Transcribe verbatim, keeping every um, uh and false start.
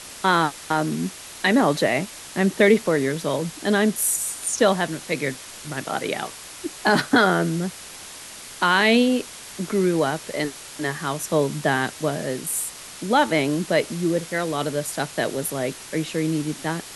Um, I'm L J. I'm thirty-four years old, and I'm still haven't figured my body out. Um, I grew up in, in a household that was loving, but you would hear a lot of the stuff that was like, "Are you sure you needed that?